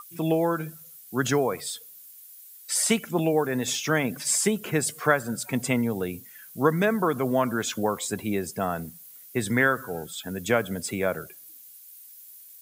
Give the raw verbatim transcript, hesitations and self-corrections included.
the Lord, rejoice. Seek the Lord in his strength. Seek his presence continually. Remember the wondrous works that he has done, his miracles and the judgments he uttered.